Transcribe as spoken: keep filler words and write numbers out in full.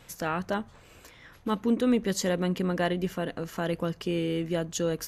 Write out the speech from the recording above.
stata, ma appunto mi piacerebbe anche magari di fare, fare qualche viaggio extra